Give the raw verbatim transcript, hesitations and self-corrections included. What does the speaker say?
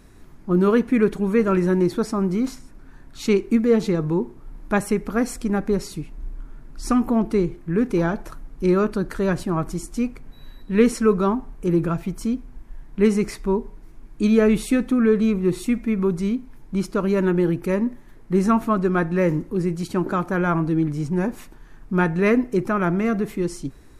On aurait pu le trouver dans les années soixante-dix chez Hubert Géabaud, passé presque inaperçu. Sans compter le théâtre et autres créations artistiques, les slogans et les graffitis, les expos, il y a eu surtout le livre de Sue Peabody, l'historienne américaine, Les enfants de Madeleine aux éditions Cartala en deux mille dix-neuf, Madeleine étant la mère de Furcy.